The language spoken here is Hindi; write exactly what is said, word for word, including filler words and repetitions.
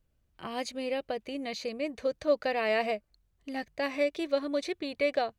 आज मेरा पति नशे में धुत होकर आया है। लगता है कि वह मुझे पीटेगा।